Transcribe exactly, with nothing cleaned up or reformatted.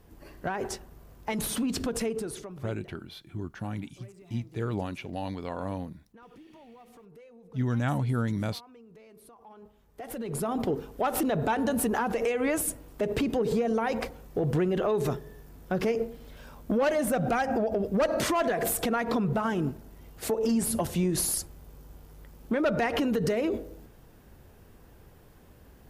right? And sweet potatoes from predators who are trying to eat, eat their lunch along with our own. Now, people who are from there who've got you are now hearing mess. There and so on. That's an example. What's in abundance in other areas that people here like, we'll bring it over. Okay? What is about? What products can I combine for ease of use? Remember back in the day,